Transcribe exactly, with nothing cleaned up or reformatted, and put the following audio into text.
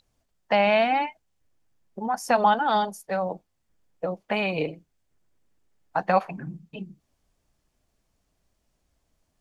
até uma semana antes de eu, de eu ter ele, até o fim.